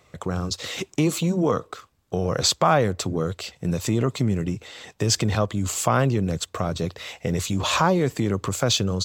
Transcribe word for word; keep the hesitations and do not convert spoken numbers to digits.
backgrounds. If you work or aspire to work in the theater community, this can help you find your next project. And if you hire theater professionals,